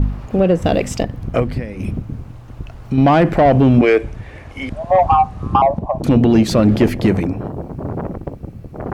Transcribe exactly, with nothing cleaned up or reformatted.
What is that extent? Okay. My problem with, you know, my, my personal beliefs on gift giving.